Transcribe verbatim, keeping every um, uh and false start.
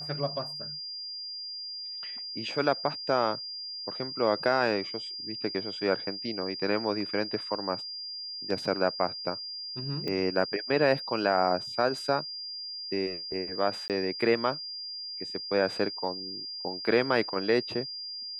hacer la pasta? Y yo la pasta, por ejemplo, acá, eh, yo, s- viste que yo soy argentino y tenemos diferentes formas de hacer la pasta. Ujú. Eh, la primera es con la salsa de, de base de crema, que se puede hacer con, con crema y con leche.